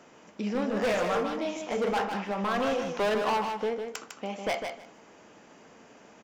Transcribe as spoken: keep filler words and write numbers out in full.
You don't want to get your money meh? As in, but if your money burn off, then very sad.